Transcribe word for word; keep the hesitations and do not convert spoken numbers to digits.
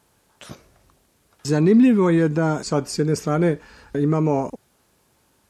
Zanimljivo je da sad s jedne strane imamo